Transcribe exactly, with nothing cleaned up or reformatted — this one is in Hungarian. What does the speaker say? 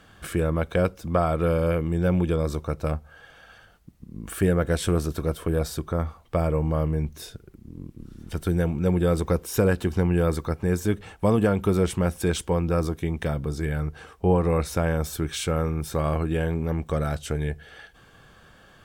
filmeket, bár mi nem ugyanazokat a filmeket, sorozatokat fogyasszuk a párommal, mint tehát, hogy nem, nem ugyanazokat szeretjük, nem ugyanazokat nézzük. Van ugyan közös meccéspont, de azok inkább az ilyen horror, science fiction, szóval, hogy ilyen nem karácsonyi